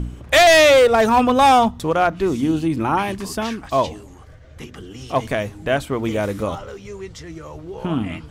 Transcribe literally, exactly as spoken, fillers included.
Hey, like Home Alone. So what I do? Use these lines or something? Oh. Okay, that's where we gotta go. Hmm.